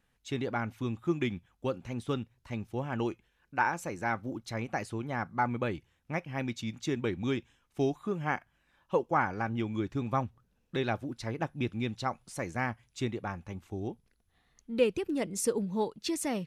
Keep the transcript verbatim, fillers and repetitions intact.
trên địa bàn phường Khương Đình, quận Thanh Xuân, thành phố Hà Nội đã xảy ra vụ cháy tại số nhà ba mươi bảy, ngách hai mươi chín trên bảy mươi, phố Khương Hạ. Hậu quả làm nhiều người thương vong. Đây là vụ cháy đặc biệt nghiêm trọng xảy ra trên địa bàn thành phố. Để tiếp nhận sự ủng hộ, chia sẻ